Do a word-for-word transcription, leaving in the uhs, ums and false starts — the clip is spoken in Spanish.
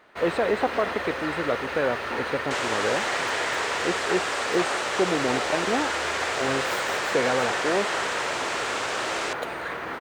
Esa, esa parte que tú dices, la ruta de la Desierta en Primavera, ¿es, es, es como montaña o es pegado a la costa?